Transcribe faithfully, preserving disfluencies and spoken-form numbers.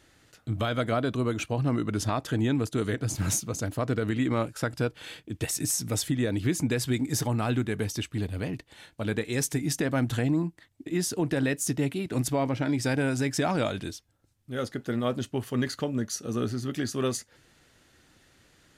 Weil wir gerade darüber gesprochen haben, über das Haartrainieren, was du erwähnt hast, was, was dein Vater, der Willi, immer gesagt hat, das ist, was viele ja nicht wissen, deswegen ist Ronaldo der beste Spieler der Welt, weil er der Erste ist, der beim Training ist und der Letzte, der geht, und zwar wahrscheinlich seit er sechs Jahre alt ist. Ja, es gibt ja den alten Spruch, von nichts kommt nichts. Also es ist wirklich so, dass